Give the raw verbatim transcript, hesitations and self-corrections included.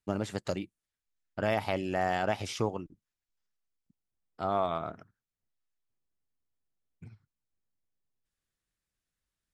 وانا ماشي في الطريق، رايح ال... رايح الشغل. اه.